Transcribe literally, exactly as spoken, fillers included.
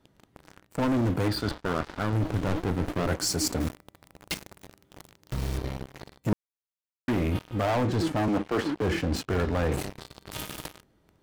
forming the basis for a highly productive aquatic system. In biologists found the first fish in Spirit Lake.